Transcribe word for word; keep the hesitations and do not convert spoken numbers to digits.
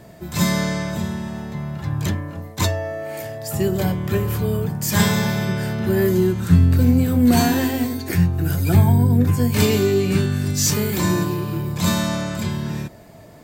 Still I pray for a time when you open your mind, and I long to hear you say